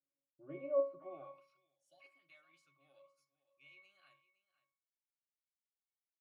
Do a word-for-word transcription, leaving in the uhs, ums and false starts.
Real schools. Secondary schools. Gaming and